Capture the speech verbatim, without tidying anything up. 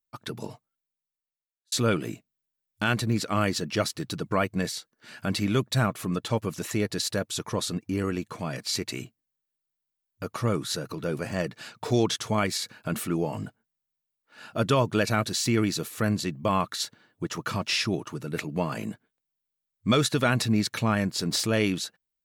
Slowly, Anthony's eyes adjusted to the brightness, and he looked out from the top of the theatre steps across an eerily quiet city. A crow circled overhead, cawed twice, and flew on. A dog let out a series of frenzied barks, which were cut short with a little whine. Most of Anthony's clients and slaves